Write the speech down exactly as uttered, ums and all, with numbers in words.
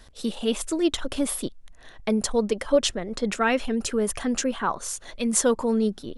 He hastily took his seat and told the coachman to drive him to his country house in Sokolniki.